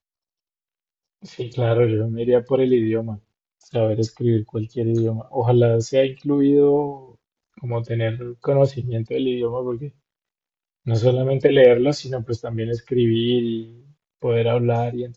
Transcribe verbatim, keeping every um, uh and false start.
Sí, claro, yo me iría por el idioma, saber escribir cualquier idioma. Ojalá sea incluido como tener conocimiento del idioma, porque no solamente leerlo, sino pues también escribir y poder hablar y